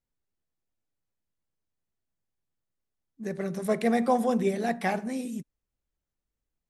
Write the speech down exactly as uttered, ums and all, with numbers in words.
De pronto fue que me confundí en la carne y